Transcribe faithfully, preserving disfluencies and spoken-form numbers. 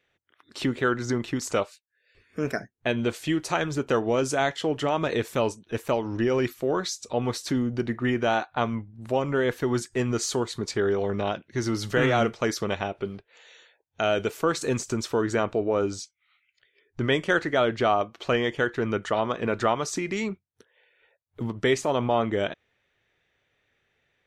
cute characters doing cute stuff. Okay. And the few times that there was actual drama, it felt it felt really forced, almost to the degree that I'm wondering if it was in the source material or not, because it was very mm. out of place when it happened. Uh, the first instance, for example, was the main character got a job playing a character in the drama in a drama C D based on a manga.